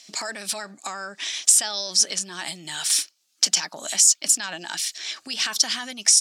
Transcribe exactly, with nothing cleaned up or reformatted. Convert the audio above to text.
part of our ourselves is not enough to tackle this. It's not enough. We have to have an